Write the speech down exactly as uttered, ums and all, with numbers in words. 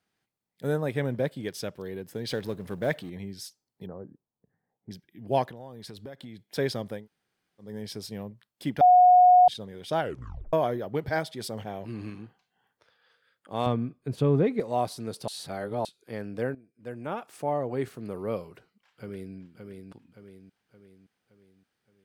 And then like him and Becky get separated. So then he starts looking for Becky, and he's, you know, he's walking along. He says, Becky, say something. Something. And he says, you know, keep talking. She's on the other side. Oh, I, I went past you somehow. Mm-hmm. Um, and so they get lost in this tire golf, and they're they're not far away from the road. I mean, I mean, I mean, I mean, I mean, I mean,